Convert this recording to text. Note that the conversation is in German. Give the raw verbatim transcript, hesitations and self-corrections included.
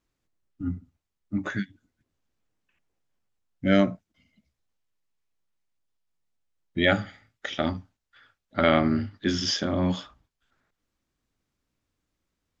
Hm. Okay. Ja, ja, klar. Ähm, ist es ja auch.